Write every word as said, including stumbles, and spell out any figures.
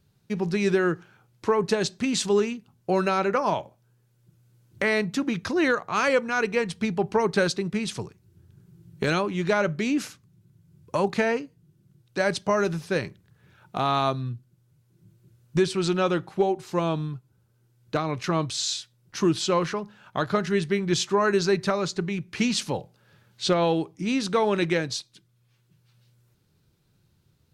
people to either protest peacefully or not at all. And to be clear, I am not against people protesting peacefully. You know, you got a beef? Okay, that's part of the thing. Um, this was another quote from Donald Trump's Truth Social. Our country is being destroyed as they tell us to be peaceful. So he's going against